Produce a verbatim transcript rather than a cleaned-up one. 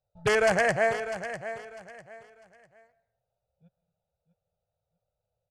दे रहे हैं।